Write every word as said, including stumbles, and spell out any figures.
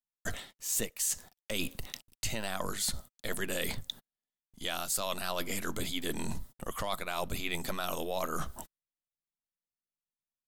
six, eight, ten hours every day. Yeah, I saw an alligator, but he didn't, or crocodile, but he didn't come out of the water.